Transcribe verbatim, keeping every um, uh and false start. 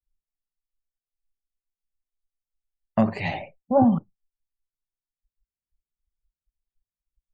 Ok. Oh,